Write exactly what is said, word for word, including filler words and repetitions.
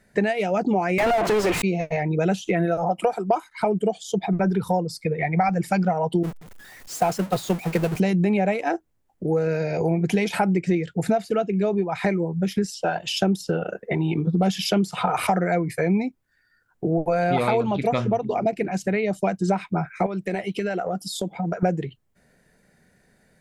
تنقي اوقات معينه وتنزل فيها، يعني بلاش، يعني لو هتروح البحر حاول تروح الصبح بدري خالص كده، يعني بعد الفجر على طول الساعه ستة الصبح كده بتلاقي الدنيا رايقه و... وما بتلاقيش حد كتير، وفي نفس الوقت الجو بيبقى حلو، ما بيبقاش لسه الشمس، يعني ما بتبقاش الشمس حر قوي، فاهمني؟ وحاول ما تروحش برضو اماكن اثريه في وقت زحمه، حاول تنقي كده الاوقات الصبح بدري.